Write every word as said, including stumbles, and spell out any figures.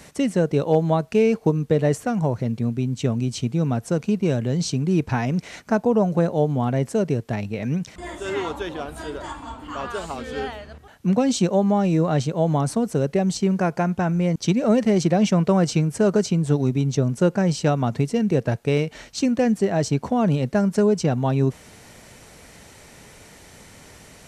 制作着乌麻粿分别来送予现场民众，伊市长嘛做起着人形立牌，甲古龙花乌麻来做着代言。这是我最喜欢吃的，保证好吃。 不管是乌麻油，还是乌麻所做的点心、甲干拌面，市长用一题是咱相当的清楚，佮亲自为民众做介绍嘛，推荐着大家。圣诞节还是跨年会当做伙食麻油。